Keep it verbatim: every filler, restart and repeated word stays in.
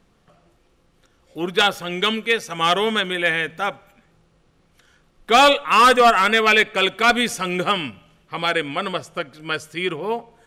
ऊर्जा संगम के समारोह में मिले हैं तब। कल, आज और आने वाले कल का भी संगम हमारे मन मस्तक में स्थिर हो,